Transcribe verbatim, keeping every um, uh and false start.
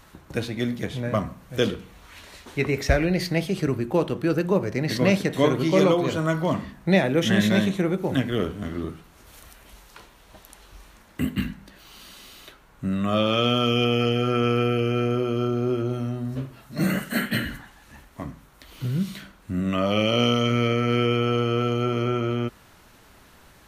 Τεσσαγγελικές. Ναι, πάμε. Τέλος. Γιατί εξάλλου είναι συνέχεια χειρουργικό, το οποίο δεν κόβεται. Είναι συνέχεια το χειρουργικό. Κόβει για λόγους αναγκών. Ναι, αλλιώς ναι, είναι συνέχεια ναι. χειρουργικό. Ναι, ακριβώς. ακριβώς. Να